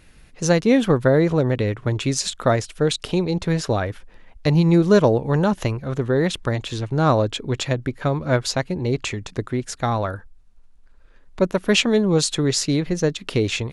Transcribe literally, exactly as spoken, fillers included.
His ideas were very limited when Jesus Christ first came into his life, and he knew little or nothing of the various branches of knowledge which had become of second nature to the Greek scholar. But the fisherman was to receive his education